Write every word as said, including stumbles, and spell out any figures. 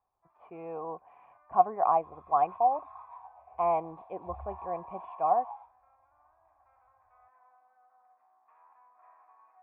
to cover your eyes with a blindfold, and it looks like you're in pitch dark.